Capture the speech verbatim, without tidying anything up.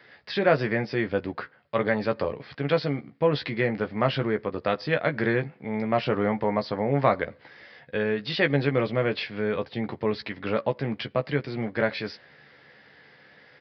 Trzy razy więcej według organizatorów. Tymczasem polski game dev maszeruje po dotacje, a gry maszerują po masową uwagę. Dzisiaj będziemy rozmawiać w odcinku Polski w grze o tym, czy patriotyzm w grach się